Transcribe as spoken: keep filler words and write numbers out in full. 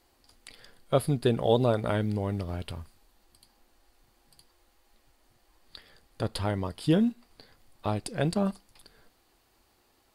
Öffnet den Ordner in einem neuen Reiter. Datei markieren, Alt Enter,